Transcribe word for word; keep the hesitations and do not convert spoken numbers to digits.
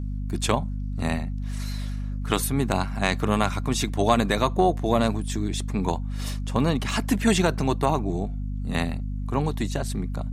그렇죠? 예. 그렇습니다. 예, 그러나 가끔씩 보관해 내가 꼭 보관하고 싶은 거 저는 이렇게 하트 표시 같은 것도 하고 예, 그런 것도 있지 않습니까?